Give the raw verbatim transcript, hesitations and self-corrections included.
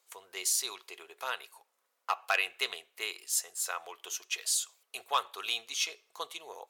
diffondesse ulteriore panico, apparentemente senza molto successo, in quanto l'indice continuò